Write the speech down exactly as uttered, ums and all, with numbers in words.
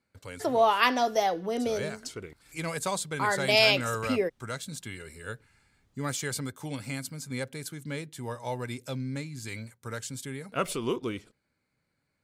First of all, I know that women. So, yeah, it's fitting. You know, it's also been an exciting time in our uh, production studio here. You want to share some of the cool enhancements and the updates we've made to our already amazing production studio? Absolutely.